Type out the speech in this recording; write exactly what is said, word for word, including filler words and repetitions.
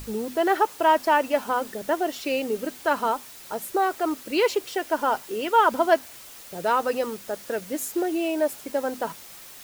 नूतनः प्राचार्यः गतवर्षे निवृत्तः अस्माकं प्रियशिक्षकः एव अभवत् तदा वयं तत्र विस्मयेन स्थितवन्तः।